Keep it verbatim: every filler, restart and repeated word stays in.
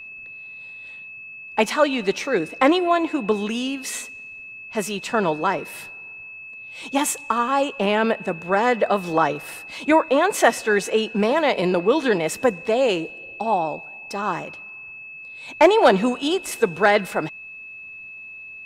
I tell you the truth, anyone who believes has eternal life. Yes, I am the bread of life. Your ancestors ate manna in the wilderness, but they all died. Anyone who eats the bread from